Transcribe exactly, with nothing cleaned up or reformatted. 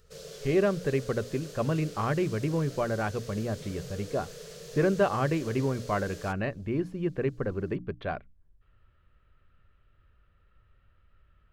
ஹே ராம் திரைப்படத்தில் கமலின் ஆடை வடிவமைப்பாளராக பணியாற்றிய சரிகா, சிறந்த ஆடை வடிவமைப்பாளருக்கான தேசிய திரைப்பட விருதைப் பெற்றார்.